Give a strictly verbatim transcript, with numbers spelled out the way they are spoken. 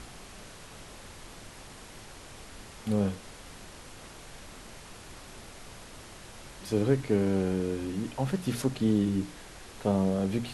Ouais. C'est vrai que, en fait, il faut qu'il, enfin, vu qu'il